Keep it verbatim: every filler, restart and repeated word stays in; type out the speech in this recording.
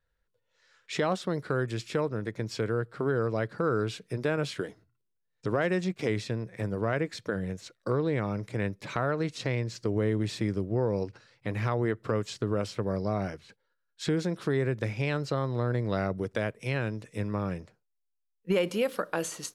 She also encourages children to consider a career like hers in dentistry. The right education and the right experience early on can entirely change the way we see the world and how we approach the rest of our lives. Susan created the hands-on learning lab with that end in mind. The idea for us is